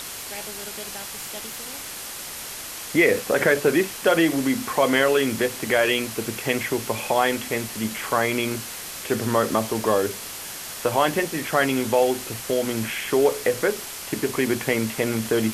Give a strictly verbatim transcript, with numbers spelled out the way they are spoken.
describe a little bit about the study for us? Yes. Okay, so this study will be primarily investigating the potential for high-intensity training to promote muscle growth. So high-intensity training involves performing short efforts, typically between ten and thirty